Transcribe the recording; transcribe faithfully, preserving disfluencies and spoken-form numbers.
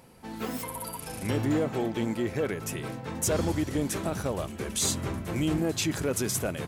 Media Holding-i Hereti წარმოგვიდგენთ ახალ ამბებს. ნინა ჩიხრაძესთან